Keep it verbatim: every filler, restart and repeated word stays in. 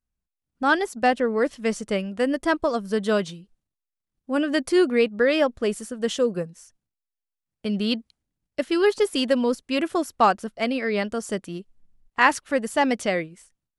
None is better worth visiting than the Temple of Zojoji, one of the two great burial places of the shoguns. Indeed, if you wish to see the most beautiful spots of any Oriental city, ask for the cemeteries.